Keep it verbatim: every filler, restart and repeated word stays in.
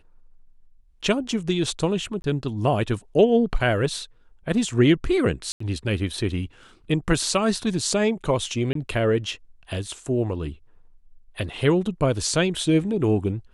Judge of the astonishment and delight of all Paris at his reappearance in his native city in precisely the same costume and carriage as formerly, and heralded by the same servant and organ